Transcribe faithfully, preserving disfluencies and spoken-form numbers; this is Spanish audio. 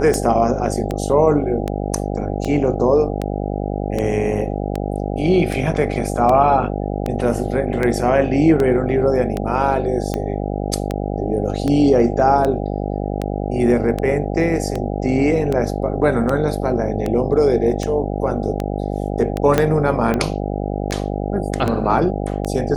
estaba haciendo sol, tranquilo todo, eh, y fíjate que estaba, mientras re revisaba el libro, era un libro de animales, eh, de biología y tal, y de repente sentí en la espalda, bueno, no en la espalda, en el hombro derecho, cuando te ponen una mano, pues, normal, sientes